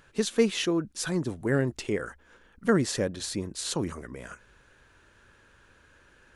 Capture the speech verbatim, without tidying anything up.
His face showed signs of wear and tear. Very sad to see in so young a man.